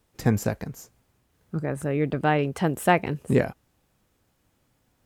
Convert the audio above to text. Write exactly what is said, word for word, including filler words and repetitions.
ten seconds. Okay, so you're dividing ten seconds. Yeah.